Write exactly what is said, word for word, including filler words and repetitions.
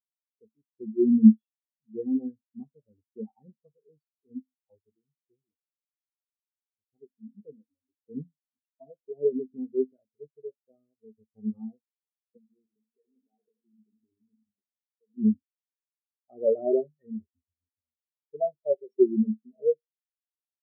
Das ist persönlich gerne mache, weil es sehr einfach ist und außerdem sehr leicht. Das habe ich im Internet mal gefunden. Ich weiß leider nicht mehr, welche Adresse das war, welcher Kanal, von dem ich gerne weitergehen will. Aber leider ändert sich das. Vielleicht weiß das für die Menschen aus.